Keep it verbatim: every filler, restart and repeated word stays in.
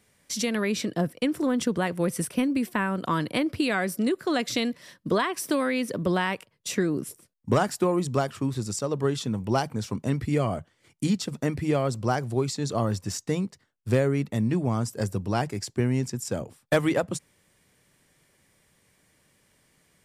generation of influential Black voices can be found on N P R's new collection, Black Stories, Black Truths. Black Stories, Black Truths is a celebration of Blackness from N P R. Each of N P R's Black voices are as distinct, varied, and nuanced as the Black experience itself. Every episode